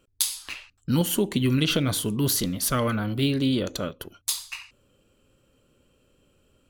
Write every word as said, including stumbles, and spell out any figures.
Nusu ukijumlisha na sudusi ni sawa na mbili ya tatu.